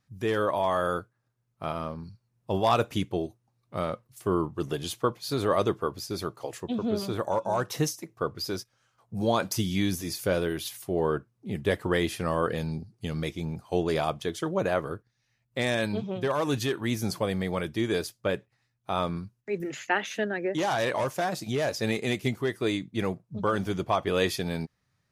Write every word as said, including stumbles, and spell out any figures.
there are um, a lot of people uh, for religious purposes or other purposes or cultural purposes mm-hmm. or artistic purposes want to use these feathers for, you know, decoration or in, you know, making holy objects or whatever. And mm-hmm. there are legit reasons why they may want to do this, but um, or even fashion, I guess. Yeah, or fashion, yes, and it, and it can quickly, you know, burn mm-hmm. through the population and